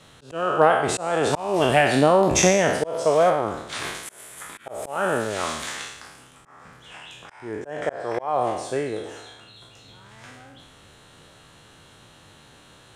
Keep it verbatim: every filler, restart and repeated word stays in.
dirt right beside his hole and has no chance whatsoever of finding them. You'd think after a while he'd see it.